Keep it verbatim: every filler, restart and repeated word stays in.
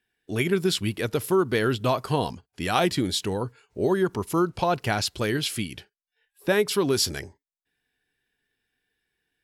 Later this week at the fur bears dot com, the iTunes Store, or your preferred podcast player's feed. Thanks for listening.